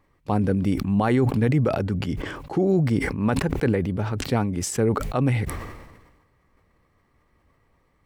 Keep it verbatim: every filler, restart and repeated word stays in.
ꯄꯥꯟꯗꯝꯗꯤ ꯃꯥꯌꯣꯛꯅꯔꯤꯕ ꯑꯗꯨꯒꯤ ꯈꯨꯎꯒꯤ ꯃꯊꯛꯇ ꯂꯩꯔꯤꯕ ꯍꯛꯆꯥꯡꯒꯤ ꯁꯔꯨꯛ ꯑꯃꯍꯦꯛ